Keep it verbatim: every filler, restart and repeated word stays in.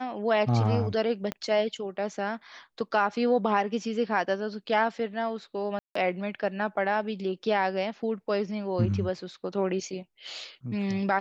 वो हाँ एक्चुअली हाँ। उधर एक बच्चा है छोटा सा, तो काफी वो बाहर की चीजें खाता था, तो क्या फिर ना उसको मतलब एडमिट करना पड़ा, अभी लेके आ गए, फूड पॉइजनिंग हो गई थी हम्म। बस उसको थोड़ी सी। अच्छा। हम्म।